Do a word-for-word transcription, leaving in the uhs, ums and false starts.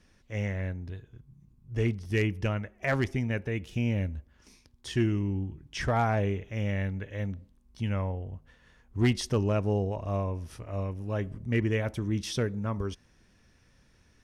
and they they've done everything that they can to try and and you know reach the level of of like maybe they have to reach certain numbers.